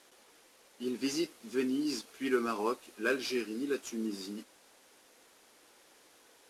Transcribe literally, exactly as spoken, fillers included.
Il visite Venise puis le Maroc, l'Algérie, la Tunisie.